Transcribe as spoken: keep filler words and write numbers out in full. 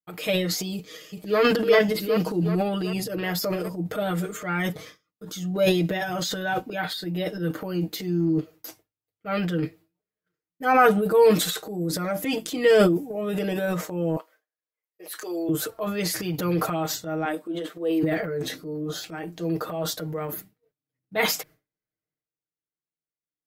K F C. In London, we have this thing called Morley's, and we have something called Perfect Fries, which is way better, so that we have to get to the point to London. Now, as we go on to schools, and I think you know what we're going to go for in schools. Obviously, Doncaster, like, we're just way better in schools. Like, Doncaster, bruv. Best.